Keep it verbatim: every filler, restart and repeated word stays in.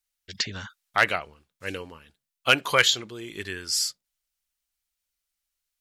Argentina. I got one. I know mine. Unquestionably, it is